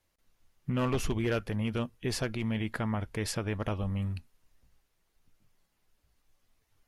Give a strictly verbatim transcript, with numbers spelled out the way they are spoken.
no los hubiera tenido esa quimérica marquesa de Bradomín.